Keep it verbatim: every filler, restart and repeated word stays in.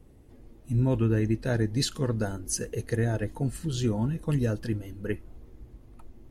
in modo da evitare discordanze e creare confusione con gli altri membri.